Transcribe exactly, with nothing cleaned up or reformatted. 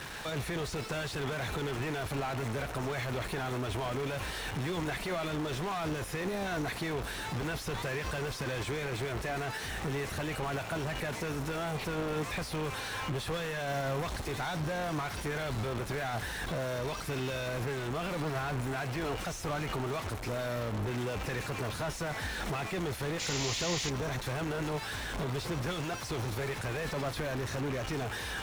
ألفين وستة عشر البارح كنا بدينا في العدد رقم واحد وحكينا على المجموعة الأولى، اليوم نحكيو على المجموعة الثانية، نحكيو بنفس الطريقة نفس الأجواء الأجواء نتاعنا اللي تخليكم على الأقل هكا تحسوا بشوية وقت يتعدى مع اقتراب بطبيعة وقت المغرب، نعديو نقصروا عليكم الوقت بطريقتنا الخاصة مع كامل الفريق المشوش. البارح تفهمنا أنه باش نبداو نقصوا في الفريق هذا، طبعا شوية اللي خلوا لي يعطينا